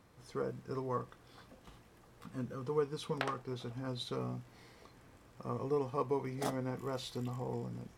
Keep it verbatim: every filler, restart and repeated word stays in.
thread, it'll work. And the way this one worked is it has uh, a little hub over here, and it rests in the hole, and it